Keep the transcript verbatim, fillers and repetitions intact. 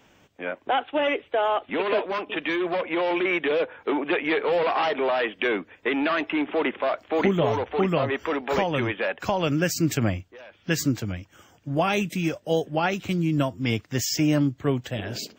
Yeah. That's where it starts. You lot want to do what your leader, who, that you all idolise, do. In nineteen forty-five, forty-four on, or forty-five, he put a bullet Colin, to his head. Colin, listen to me. Yes. Listen to me. Why do you? Why can you not make the same protest